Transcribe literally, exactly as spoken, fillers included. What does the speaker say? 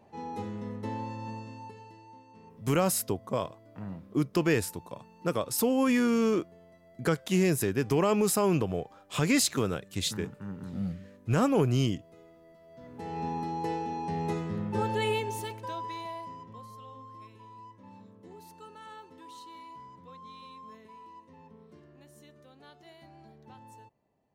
ブラスとか、うん、ウッドベースとかなんかそういう楽器編成でドラムサウンドも激しくはない決して、うんうんうん、なのに